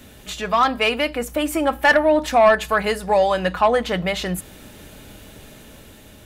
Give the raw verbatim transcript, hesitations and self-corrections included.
Javon Vavik is facing a federal charge for his role in the college admissions